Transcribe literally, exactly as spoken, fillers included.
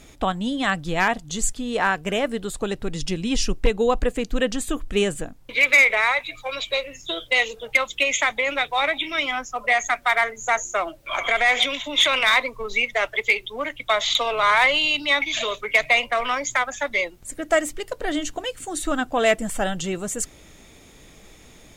Toninha Aguiar diz que a greve dos coletores de lixo pegou a prefeitura de surpresa. De verdade, fomos pegos de surpresa, porque eu fiquei sabendo agora de manhã sobre essa paralisação, através de um funcionário, inclusive, da prefeitura, que passou lá e me avisou, porque até então não estava sabendo. Secretária, explica pra gente como é que funciona a coleta em Sarandi. Vocês